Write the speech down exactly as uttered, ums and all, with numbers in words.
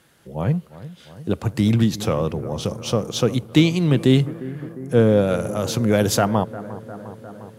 ord, ikke? Eller på delvis tørrede ord. Så, så, så ideen med det, øh, som jo er det samme